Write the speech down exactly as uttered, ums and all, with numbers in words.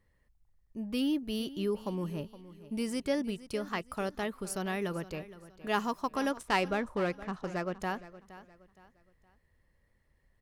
D B ইউসমূহে digital বিত্তীয় সাক্ষৰতাৰ সূচনাৰ লগতে গ্ৰাহকসকলক চাইবাৰ সুৰক্ষা সজাগতা